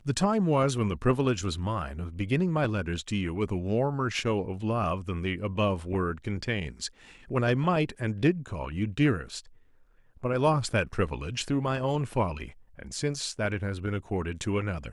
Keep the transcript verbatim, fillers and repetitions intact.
The time was when the privilege was mine of beginning my letters to you with a warmer show of love than the above word contains, when I might and did call you dearest. But I lost that privilege through my own folly, and since that it has been accorded to another.